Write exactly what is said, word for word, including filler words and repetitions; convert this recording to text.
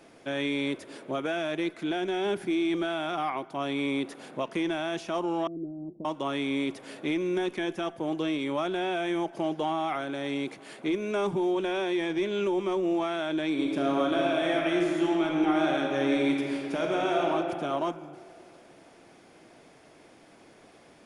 وبارك لنا فيما أعطيت وقنا شر ما قضيت إنك تقضي ولا يقضى عليك إنه لا يذل من واليت ولا يعز من عاديت تباركت رب